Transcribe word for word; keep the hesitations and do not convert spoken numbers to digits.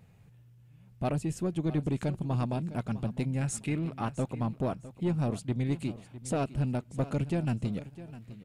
Para siswa juga diberikan pemahaman akan pentingnya skill atau kemampuan yang harus dimiliki saat hendak bekerja nantinya.